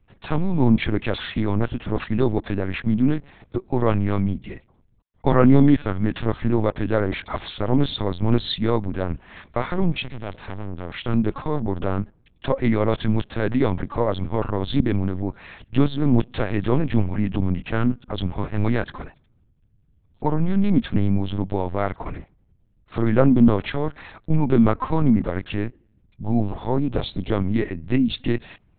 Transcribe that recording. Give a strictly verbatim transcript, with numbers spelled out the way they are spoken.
تمام اون چرا که از خیانت تراخیلا و پدرش میدونه به اورانیا میگه. اورانیا میفهمه تراخیلا و پدرش افسران سازمان سیاه بودن و هر اون چه که در توان داشتن به کار بردن تا ایالات متحده آمریکا از اونها راضی بمونه و جزو متحدان جمهوری دومینیکن از اونها حمایت کنه. اورانیا نمیتونه این موضوع رو باور کنه. فریلند به ناچار اونو به مکانی میبره که گورهای دست جمعی عده‌ای است که